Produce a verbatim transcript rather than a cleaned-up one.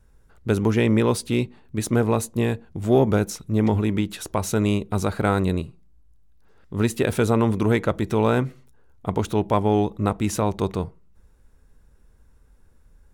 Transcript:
Bez Božej milosti by sme vlastne vôbec nemohli byť spasení a zachránení. V liste Efezanom v druhej kapitole apoštol Pavol napísal toto.